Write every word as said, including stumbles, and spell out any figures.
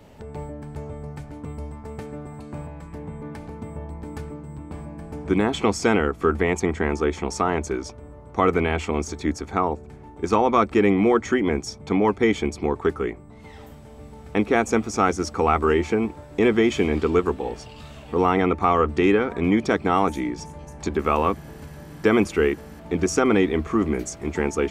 The National Center for Advancing Translational Sciences, part of the National Institutes of Health, is all about getting more treatments to more patients more quickly. N C A T S emphasizes collaboration, innovation, and deliverables, relying on the power of data and new technologies to develop, demonstrate, and disseminate improvements in translation.